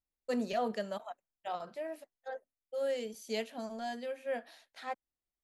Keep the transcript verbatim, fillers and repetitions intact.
果你要跟的话，知道就是反正对携程的，就是它。